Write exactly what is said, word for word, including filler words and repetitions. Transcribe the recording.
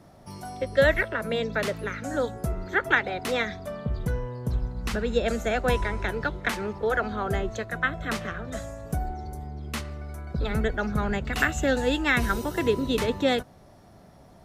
Thiết kế rất là men và lịch lãm luôn, rất là đẹp nha. Và bây giờ em sẽ quay cận cảnh góc cạnh của đồng hồ này cho các bác tham khảo nè. Nhận được đồng hồ này các bác sẽ ưng ý ngay, không có cái điểm gì để chê.